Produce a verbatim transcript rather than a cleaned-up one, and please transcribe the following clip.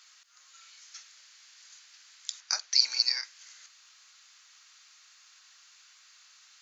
А ты меня?